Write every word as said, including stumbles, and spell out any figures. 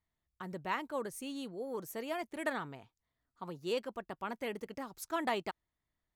அந்த பேங்க்கோட சிஇஓ ஒரு சரியான திருடனாமே. அவன் ஏகப்பட்ட பணத்த எடுத்துக்கிட்டு அப்ஸ்காண்டாயிட்டான்.